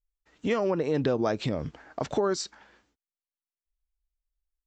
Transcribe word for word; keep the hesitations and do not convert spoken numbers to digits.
You don't want to end up like him. Of course,